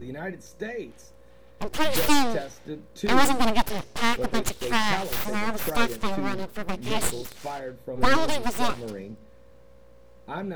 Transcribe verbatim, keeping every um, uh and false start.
The United States just tested two, but they, they tell us they tried two missiles fired from a submarine. I'm not